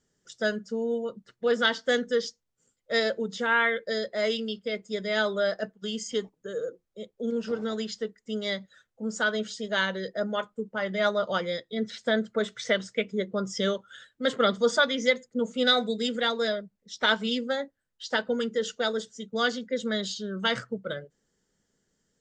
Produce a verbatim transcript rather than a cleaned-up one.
Portanto, depois às tantas, uh, o Jar, uh, a Amy, que é a tia dela, a polícia, uh, um jornalista que tinha começado a investigar a morte do pai dela. Olha, entretanto, depois percebe-se o que é que lhe aconteceu. Mas pronto, vou só dizer-te que no final do livro ela está viva, está com muitas sequelas psicológicas, mas vai recuperando.